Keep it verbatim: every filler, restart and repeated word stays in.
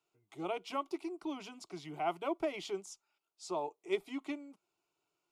gonna jump to conclusions because you have no patience. So if you can